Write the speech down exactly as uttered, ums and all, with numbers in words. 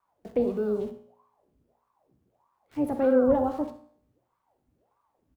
ติดีใครจะไปรู้ล่ะว่าเขา